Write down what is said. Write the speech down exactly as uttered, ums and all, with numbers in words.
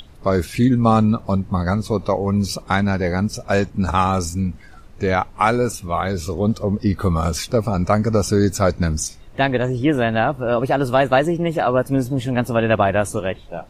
bei Vielmann und mal ganz unter uns einer der ganz alten Hasen, der alles weiß rund um E-Commerce. Stefan, danke, dass du dir die Zeit nimmst. Danke, dass ich hier sein darf. Ob ich alles weiß, weiß ich nicht, aber zumindest bin ich schon ganz so weit dabei, da hast du recht. Ja.